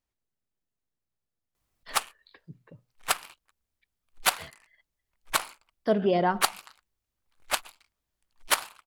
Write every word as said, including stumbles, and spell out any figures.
Torbiera.